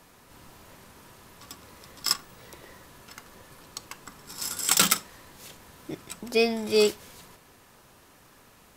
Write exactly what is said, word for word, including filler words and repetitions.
全然